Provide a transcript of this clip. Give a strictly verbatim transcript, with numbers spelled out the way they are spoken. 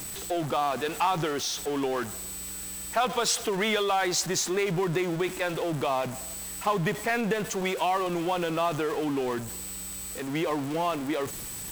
O God, and others, O Lord. Help us to realize this Labor Day weekend, O God, how dependent we are on one another, O Lord. And we are one, we are